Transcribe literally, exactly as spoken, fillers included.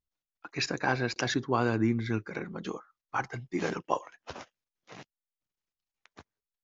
Aquesta casa està situada dins el carrer Major, part antiga del poble.